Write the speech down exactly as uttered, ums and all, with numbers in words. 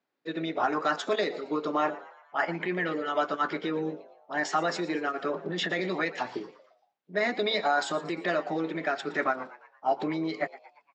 যে তুমি ভালো কাজ করলে তবুও তোমার ইনক্রিমেন্ট হলো না বা তোমাকে কেউ মানে সাবাসিও দিল না, তো কিন্তু সেটা কিন্তু হয়ে থাকে। তবে হ্যাঁ, তুমি আহ, সব দিকটা লক্ষ্য করে তুমি কাজ করতে পারো। আর তুমি